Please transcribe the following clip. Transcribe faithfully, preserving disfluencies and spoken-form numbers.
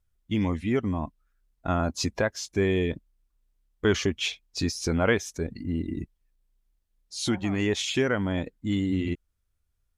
імовірно, ці тексти пишуть ці сценаристи, і судді не є щирими, і